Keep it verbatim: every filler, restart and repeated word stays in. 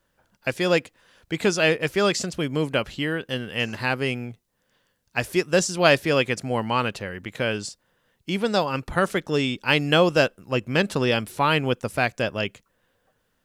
I feel like because I, I feel like since we've moved up here and, and having, I feel this is why I feel like it's more monetary, because even though I'm perfectly, I know that like mentally I'm fine with the fact that like